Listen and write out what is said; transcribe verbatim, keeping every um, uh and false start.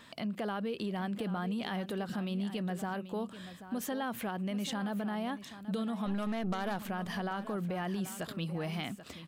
इनकलाब ईरान के बानी आयतुल्लाह ख़मीनी के मज़ार को मुसल्लह अफराद ने निशाना बनाया। दोनों हमलों में बारह अफराद हलाक और बयालीस ज़ख्मी हुए हैं।